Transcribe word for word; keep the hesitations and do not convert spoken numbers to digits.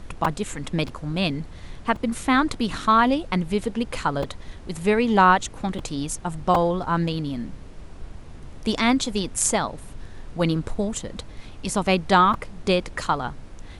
by different medical men, have been found to be highly and vividly coloured with very large quantities of bole armenian. The anchovy itself, when imported, is of a dark, dead colour,